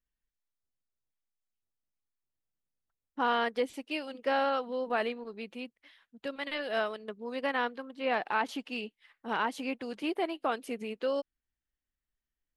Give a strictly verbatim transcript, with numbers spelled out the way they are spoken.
हाँ, जैसे कि उनका वो वाली मूवी थी। तो मैंने अ, उन मूवी का नाम तो मुझे आ- आशिकी। हाँ, आशिकी टू थी था नहीं, कौन सी थी तो।